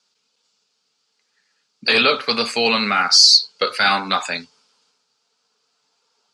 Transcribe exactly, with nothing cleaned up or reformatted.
They looked for the fallen mass, but found nothing.